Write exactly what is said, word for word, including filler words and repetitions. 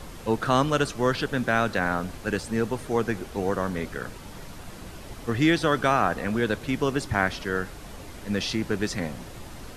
O come, let us worship and bow down. Let us kneel before the Lord our Maker. For he is our God, and we are the people of his pasture and the sheep of his hand.